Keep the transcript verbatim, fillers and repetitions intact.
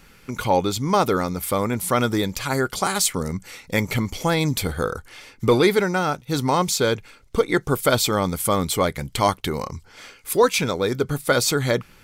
and called his mother on the phone in front of the entire classroom and complained to her. Believe it or not, his mom said, "Put your professor on the phone so I can talk to him." Fortunately, the professor had